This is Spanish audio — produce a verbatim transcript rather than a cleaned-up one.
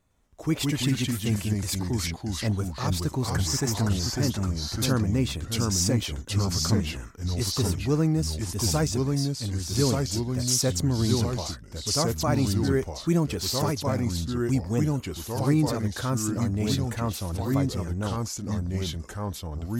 Quick strategic thinking is crucial, and with obstacles consistently impending, determination is essential in overcoming them. It's this willingness, decisiveness, and resilience that sets Marines apart. With our fighting spirit, we don't just fight battles, we win. Marines are the constant our nation counts on to fight the unknown.